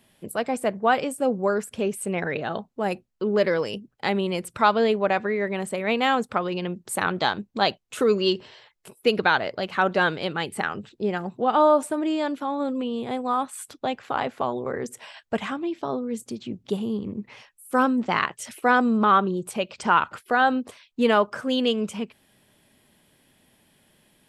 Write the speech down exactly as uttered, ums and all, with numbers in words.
like I said, what is the worst case scenario? Like literally, I mean, it's probably whatever you're going to say right now is probably going to sound dumb. Like truly think about it, like how dumb it might sound, you know, well, oh, somebody unfollowed me. I lost like five followers, but how many followers did you gain from that, from mommy TikTok, from, you know, cleaning TikTok?